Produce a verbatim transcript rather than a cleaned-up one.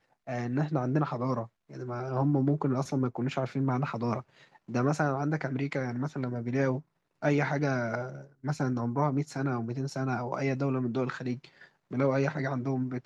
آه، ان احنا عندنا حضاره. يعني ما هم ممكن اصلا ما يكونوش عارفين معنى حضاره. ده مثلا عندك امريكا، يعني مثلا لما بيلاقوا اي حاجه مثلا عمرها مية سنه او ميتين سنه، او اي دوله من دول الخليج بيلاقوا اي حاجه عندهم